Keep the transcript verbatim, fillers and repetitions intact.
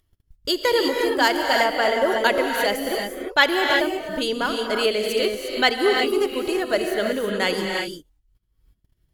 ఇతర ముఖ్య కార్యకలాపాలలో అటవీశాస్త్రం, పర్యాటకం, బీమా, రియల్ ఎస్టేట్ మరియు వివిధ కుటీర పరిశ్రమలు ఉన్నాయి.